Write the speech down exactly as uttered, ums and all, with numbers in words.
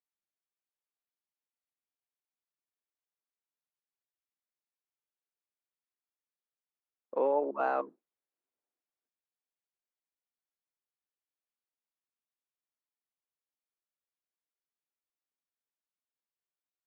Oh, guau.